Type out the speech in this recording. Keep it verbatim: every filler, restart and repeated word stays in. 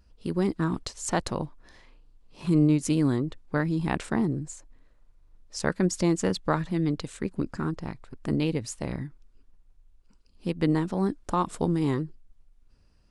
He went out to settle in New Zealand, where he had friends. Circumstances brought him into frequent contact with the natives there. A benevolent, thoughtful man,